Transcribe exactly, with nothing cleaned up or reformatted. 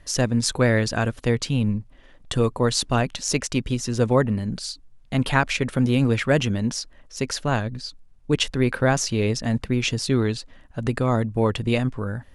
seven squares out of thirteen, took or spiked sixty pieces of ordnance, and captured from the English regiments six flags, which three cuirassiers and three chasseurs of the guard bore to the emperor.